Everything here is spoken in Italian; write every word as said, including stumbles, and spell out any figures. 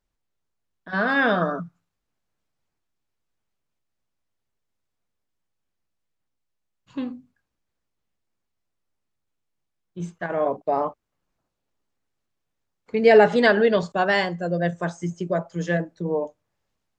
Ah, di sta roba. Quindi alla fine a lui non spaventa dover farsi sti quattrocento.